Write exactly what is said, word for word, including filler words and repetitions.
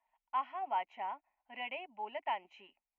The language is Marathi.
आहा वाचा रडे बोलतांची।